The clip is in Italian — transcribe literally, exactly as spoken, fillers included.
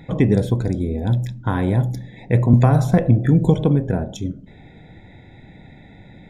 Nel corso della sua carriera, Aya è comparsa in più cortometraggi.